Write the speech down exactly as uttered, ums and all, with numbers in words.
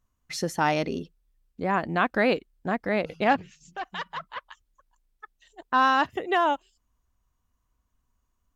society. Yeah, not great. Not great. Yeah. uh, no.